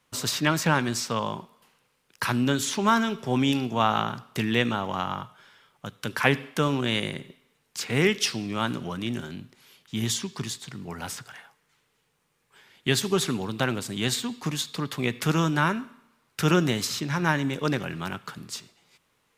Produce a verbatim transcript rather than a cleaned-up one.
신앙생활하면서 갖는 수많은 고민과 딜레마와 어떤 갈등의 제일 중요한 원인은 예수 그리스도를 몰라서 그래요. 예수 그리스도를 모른다는 것은 예수 그리스도를 통해 드러난, 드러내신 하나님의 은혜가 얼마나 큰지,